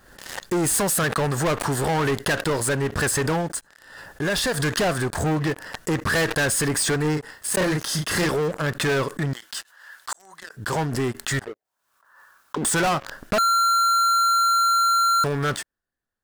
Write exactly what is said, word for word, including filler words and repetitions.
et cent cinquante voix couvrant les quatorze années précédentes, la chef de cave de Krug est prête à sélectionner celles qui créeront un chœur unique. Krug Grande Cuvée. Pour cela, pas son intuition.